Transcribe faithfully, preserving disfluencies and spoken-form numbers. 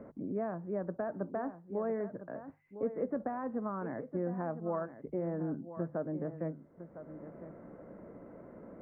Yeah, yeah. The, be- the best yeah, lawyers. Yeah, the be- the best uh, lawyers it's, it's a badge of honor to have worked in the Southern District. The Southern District.